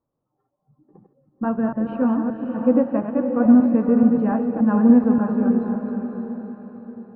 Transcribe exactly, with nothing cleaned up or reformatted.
Malgrat això, aquest efecte pot no ser desitjat en algunes ocasions.